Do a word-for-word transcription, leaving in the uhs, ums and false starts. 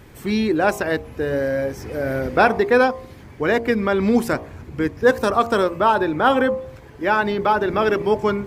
في لسعه برد كده ولكن ملموسه، بتكتر اكتر بعد المغرب. يعني بعد المغرب ممكن